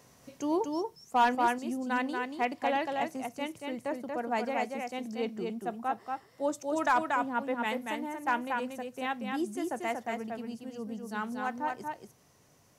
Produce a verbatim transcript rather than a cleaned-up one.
To फार्मिस्ट यूनानी head clerk assistant filter supervisor assistant grade two, इन सबका post code आपको यहाँ पे मेंशन है। सामने देख सकते हैं आप बीस से सत्ताईस फरवरी के बीच में जो भी एग्जाम हुआ था